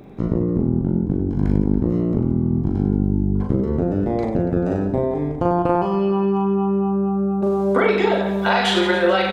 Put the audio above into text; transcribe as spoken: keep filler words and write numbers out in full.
Pretty good. I actually really like